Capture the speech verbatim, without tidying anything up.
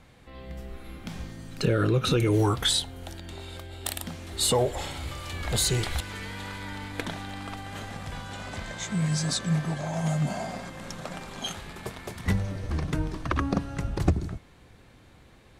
There, it looks like it works. So, we'll see. Actually, is this going to go on?